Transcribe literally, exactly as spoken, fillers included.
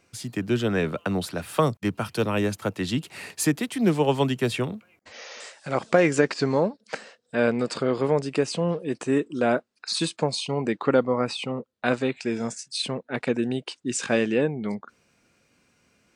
Cité de Genève annonce la fin des partenariats stratégiques. C'était une de vos revendications ? Alors pas exactement. Euh, notre revendication était la suspension des collaborations avec les institutions académiques israéliennes, donc